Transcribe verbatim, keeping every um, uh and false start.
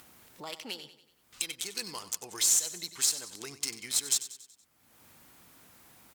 Like me. In a given month, over seventy percent of LinkedIn users